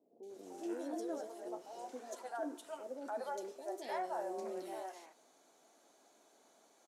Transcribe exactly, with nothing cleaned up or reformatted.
제가 좀 아르바이트 기간이 짧아요.